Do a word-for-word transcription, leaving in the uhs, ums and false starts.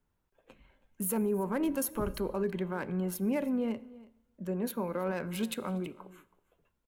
Zamiłowanie do sportu odgrywa niezmiernie doniosłą rolę w życiu Anglików.